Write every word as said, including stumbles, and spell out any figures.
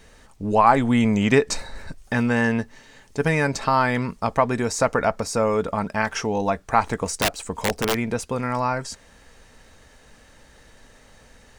why we need it. And then depending on time, I'll probably do a separate episode on actual like practical steps for cultivating discipline in our lives.